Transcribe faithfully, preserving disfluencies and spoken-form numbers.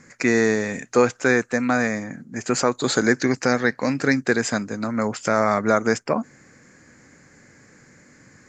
que todo este tema de, de estos autos eléctricos está recontra interesante, ¿no? Me gusta hablar de esto.